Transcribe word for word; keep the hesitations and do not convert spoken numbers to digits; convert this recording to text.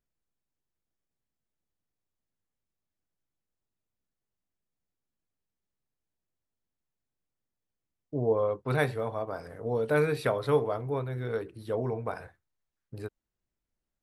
我不太喜欢滑板的，我但是小时候玩过那个游龙板。